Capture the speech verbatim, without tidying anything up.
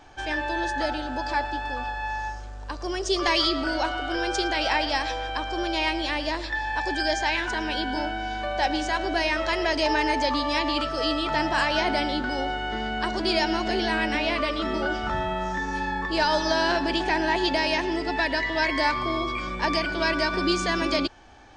Yang tulus dari lubuk hatiku. Aku mencintai ibu, aku pun mencintai ayah. Aku menyayangi ayah, aku juga sayang sama ibu. Tak bisa aku bayangkan bagaimana jadinya diriku ini tanpa ayah dan ibu. Aku tidak mau kehilangan ayah dan ibu. Ya Allah, berikanlah hidayahmu kepada keluargaku, agar keluargaku bisa menjadi